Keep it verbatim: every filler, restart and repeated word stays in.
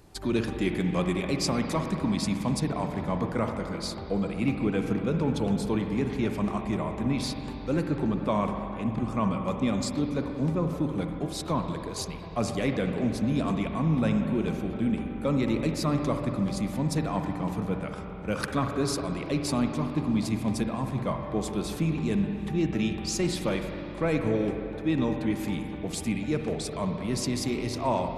Kode geteken waardeur die Uitsaai Klagtekommissie van Suid-Afrika bekragtig is. Onder hierdie kode verbind ons ons tot die weergee van akkurate nuus, billike kommentaar en programme wat nie aanstootlik, onwelvoeglik of skadelik is nie. As jy dink ons nie aan die aanlyn kode voldoen nie, kan jy die Uitsaai Klagtekommissie van Suid-Afrika verwittig. Rig klagtes aan die Uitsaai Klagtekommissie van Suid-Afrika, posbus vier een twee drie ses vyf, Craig Hall twee nul twee vier of stuur die e-pos aan b c c s a